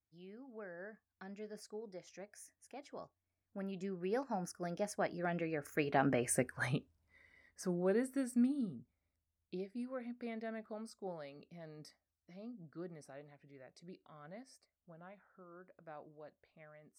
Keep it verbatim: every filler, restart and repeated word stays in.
You were under the school district's schedule. When you do real homeschooling, guess what? You're under your freedom, basically. So what does this mean? If you were pandemic homeschooling, and thank goodness I didn't have to do that. To be honest, when I heard about what parents